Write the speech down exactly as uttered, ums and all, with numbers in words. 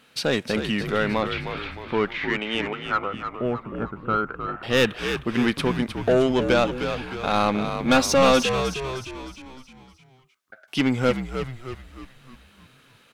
Say thank you very much for tuning in. We have an awesome episode ahead. We're going to be talking all about um, massage, giving her